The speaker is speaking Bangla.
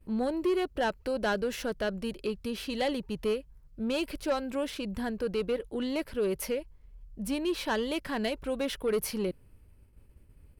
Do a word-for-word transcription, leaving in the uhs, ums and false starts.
মন্দিরে প্রাপ্ত দ্বাদশ শতাব্দীর একটি শিলালিপিতে মেঘচন্দ্র সিদ্ধান্তদেবের উল্লেখ রয়েছে, যিনি সাল্লেখানায় প্রবেশ করেছিলেন।